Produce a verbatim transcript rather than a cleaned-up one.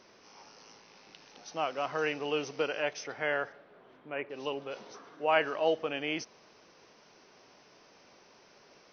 It's not going to hurt him to lose a bit of extra hair, make it a little bit wider open and easy.